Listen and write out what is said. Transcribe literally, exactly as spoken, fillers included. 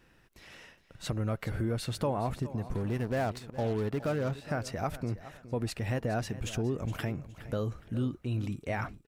Som du nok kan høre, så står afsnittene på lidt af hvert, og det gør det også her til aften, hvor vi skal have deres episode omkring, hvad lyd egentlig er.